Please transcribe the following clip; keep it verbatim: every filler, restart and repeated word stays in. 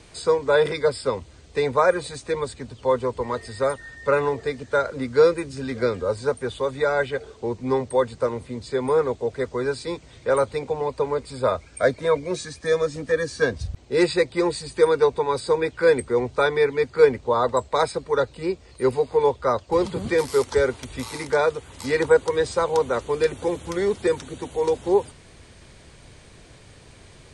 São da irrigação. Tem vários sistemas que tu pode automatizar para não ter que estar tá ligando e desligando. Às vezes a pessoa viaja ou não pode estar tá no fim de semana ou qualquer coisa assim, ela tem como automatizar. Aí tem alguns sistemas interessantes. Esse aqui é um sistema de automação mecânico, é um timer mecânico. A água passa por aqui, eu vou colocar quanto uhum. tempo eu quero que fique ligado e ele vai começar a rodar. Quando ele concluir o tempo que tu colocou,